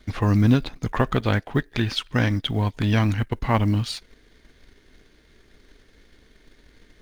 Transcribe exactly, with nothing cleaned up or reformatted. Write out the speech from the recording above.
For a minute, the crocodile quickly sprang toward the young hippopotamus.